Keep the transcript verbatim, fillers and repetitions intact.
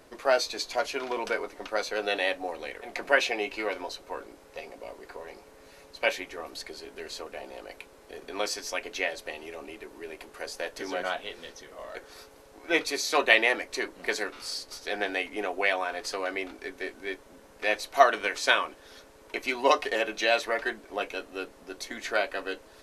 Compress, just touch it a little bit with the compressor and then add more later. And compression and E Q are the most important thing about recording, especially drums, because they're so dynamic. Unless it's like a jazz band, you don't need to really compress that too much. They're not hitting it too hard. It's just so dynamic too, because they're, and then they, you know, wail on it. So I mean, it, it, it, that's part of their sound. If you look at a jazz record, like a, the the two track of it,